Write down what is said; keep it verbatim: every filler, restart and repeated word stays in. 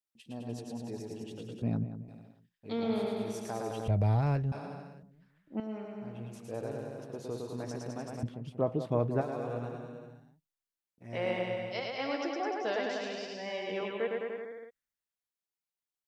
né, nesse contexto que a gente está vivendo. Aí, hum. escala de trabalho, hum. a gente espera que as pessoas comecem a ter mais tempo para os próprios hobbies agora, né? É, é, é muito importante isso, né? Eu